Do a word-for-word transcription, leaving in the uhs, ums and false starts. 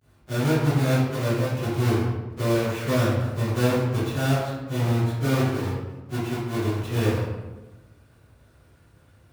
I recognize what I want to do, though I shrunk from both the task and the exposure, which equal in jail.